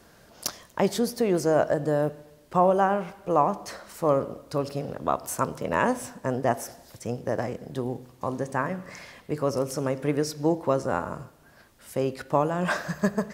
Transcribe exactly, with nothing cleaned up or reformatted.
I choose to use a, a, the polar plot for talking about something else, and that's a thing that I do all the time, because also my previous book was a fake polar.